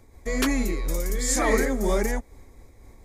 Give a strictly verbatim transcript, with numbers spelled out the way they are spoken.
It is. So they what it